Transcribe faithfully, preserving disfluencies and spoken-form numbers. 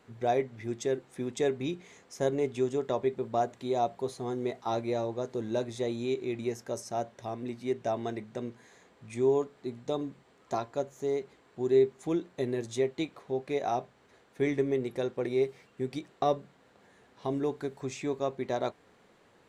bright future future भी sir ने जो जो टॉपिक पे बात किया आपको समझ में आ गया होगा, तो लग जाइए, एडीएस का साथ थाम लीजिए, दामन एकदम जोर एकदम ताकत से पूरे फुल एनर्जेटिक होके आप फील्ड में निकल पड़िए, क्योंकि अब हम लोग के खुशियों का पिटारा